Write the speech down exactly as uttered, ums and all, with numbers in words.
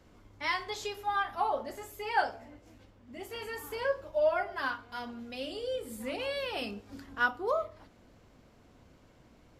And the chiffon, oh, this is silk. This is a silk orna. Amazing. Apu,